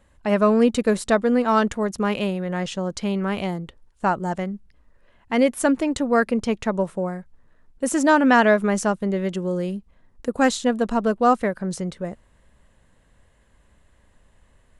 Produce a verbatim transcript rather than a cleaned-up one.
I have only to go stubbornly on towards my aim, and I shall attain my end, thought Levin. And it's something to work and take trouble for. This is not a matter of myself individually. The question of the public welfare comes into it.